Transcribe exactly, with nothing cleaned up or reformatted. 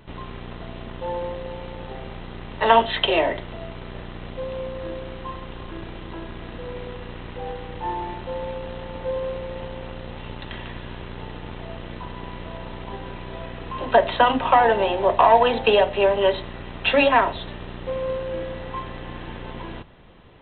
And I'm scared. But some part of me will always be up here in this treehouse.